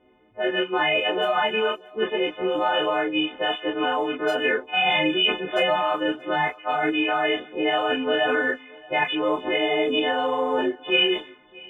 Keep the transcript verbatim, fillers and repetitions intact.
Seven my well, I do listen to my R V stuff with my older brother, and he used to play all this black R V artist, you know, and whatever, Jackie Wilson, you know, and she